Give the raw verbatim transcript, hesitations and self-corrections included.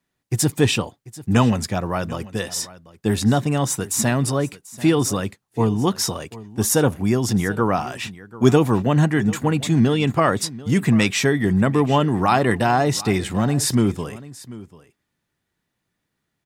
It's official. No one's got a ride like this. There's nothing else that sounds like, feels like, or looks like the set of wheels in your garage. With over one hundred twenty-two million parts, you can make sure your number one ride or die stays running smoothly.